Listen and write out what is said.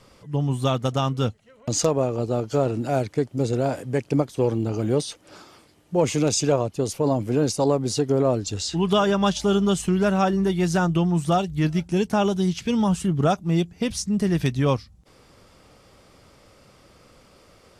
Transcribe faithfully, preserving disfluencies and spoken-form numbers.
Domuzlar dadandı. Sabaha kadar karın erkek mesela beklemek zorunda kalıyoruz. Boşuna silah atıyoruz falan filan, işte alabilsek öyle alacağız. Uludağ yamaçlarında sürüler halinde gezen domuzlar girdikleri tarlada hiçbir mahsul bırakmayıp hepsini telef ediyor.